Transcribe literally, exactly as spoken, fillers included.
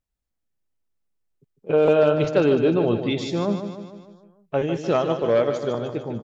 Eh, mi sta deludendo moltissimo. All'inizio dell'anno però ero estremamente contento